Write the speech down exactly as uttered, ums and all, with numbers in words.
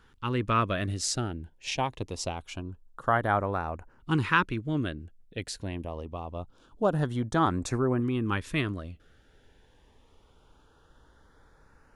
Ali Baba and his son, shocked at this action, cried out aloud. "Unhappy woman!" exclaimed Ali Baba. "What have you done to ruin me and my family?"